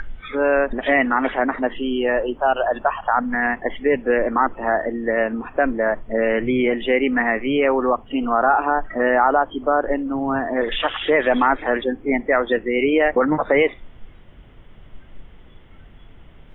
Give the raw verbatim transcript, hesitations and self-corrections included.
الآن معناتها نحن في إطار البحث عن أسباب معناتها المحتملة للجريمة هذه والواقفين وراءها، على اعتبار أنه الشخص هذا معناتها الجنسية نتاعو جزائرية والمعطيات